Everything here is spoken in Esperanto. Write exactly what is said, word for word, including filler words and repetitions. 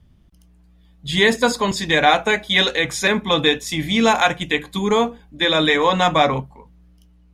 Ĝi estas konsiderata kiel ekzemplo de civila arkitekturo de la leona baroko.